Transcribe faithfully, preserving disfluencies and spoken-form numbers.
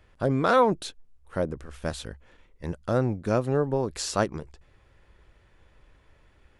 "I mount!" cried the professor in ungovernable excitement.